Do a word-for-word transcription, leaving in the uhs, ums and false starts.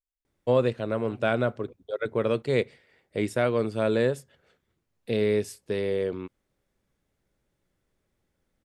O de Hannah Montana, porque yo recuerdo que Eiza González, este,